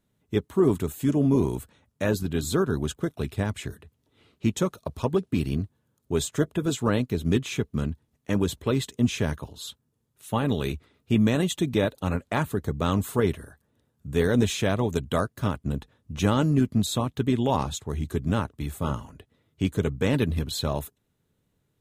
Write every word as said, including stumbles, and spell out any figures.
It proved a futile move, as the deserter was quickly captured. He took a public beating, was stripped of his rank as midshipman, and was placed in shackles. Finally, he managed to get on an Africa-bound freighter. There in the shadow of the dark continent, John Newton sought to be lost where he could not be found. He could abandon himself